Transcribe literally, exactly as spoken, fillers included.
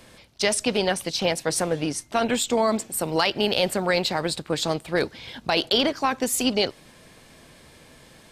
just giving us the chance for some of these thunderstorms, some lightning, and some rain showers to push on through. By eight o'clock this evening,